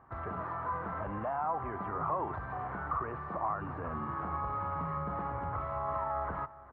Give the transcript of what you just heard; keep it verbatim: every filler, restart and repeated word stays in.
And now, here's your host, Chris Arnzen.